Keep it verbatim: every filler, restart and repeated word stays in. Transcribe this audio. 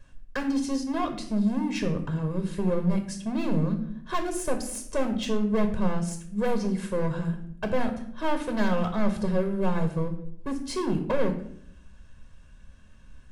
and it is not the usual hour for your next meal, have a substantial repast ready for her about half an hour after her arrival, with tea or